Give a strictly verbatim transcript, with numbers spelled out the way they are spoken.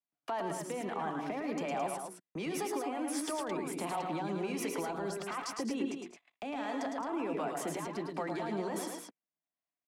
Fun spin on fairy tales, Musicland stories to help young music lovers catch the beat, and audiobooks adapted for young listeners.